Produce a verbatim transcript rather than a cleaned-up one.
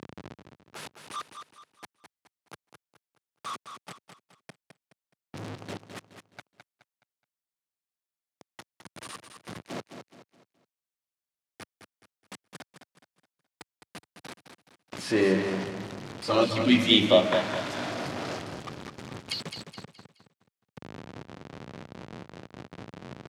Sì, sono tipo i FIFA.